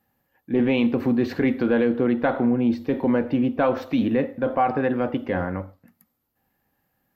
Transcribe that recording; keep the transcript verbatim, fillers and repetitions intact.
L'evento fu descritto dalle autorità comuniste come attività ostile da parte del Vaticano.